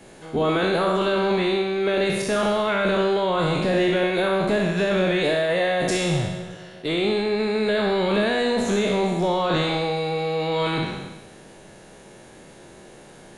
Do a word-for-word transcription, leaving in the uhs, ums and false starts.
ومن أظلم ممن افترى على الله كذبا أو كذب بآياته إنه لا يفلح الظالمون.